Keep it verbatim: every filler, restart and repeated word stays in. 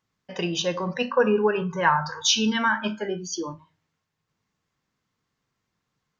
Attrice con piccoli ruoli in teatro, cinema e televisione.